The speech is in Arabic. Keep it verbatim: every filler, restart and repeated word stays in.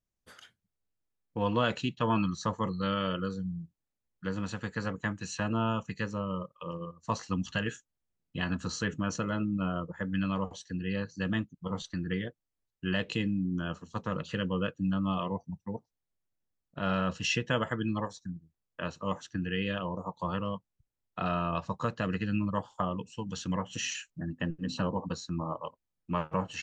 والله اكيد طبعا السفر ده لازم لازم اسافر كذا مكان في السنه في كذا آه، فصل مختلف. يعني في الصيف مثلا آه، بحب ان انا اروح اسكندريه. زمان كنت بروح اسكندريه، لكن آه، في الفتره الاخيره بدات ان انا اروح مطروح. آه، في الشتاء بحب ان انا اروح اسكندريه، اروح اسكندريه او اروح القاهره. آه، فكرت قبل كده ان انا اروح آه، الاقصر، بس ما رحتش. يعني كان نفسي اروح بس ما ما رحتش